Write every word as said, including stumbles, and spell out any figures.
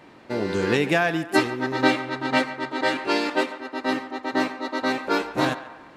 De l'égalité.